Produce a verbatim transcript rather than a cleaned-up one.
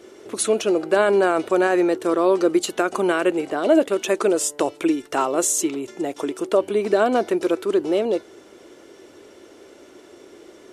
Sunčanog dana, po najavi meteorologa, bit će tako narednih dana, dakle očekuje nas topliji talas ili nekoliko toplijih dana, temperature dnevne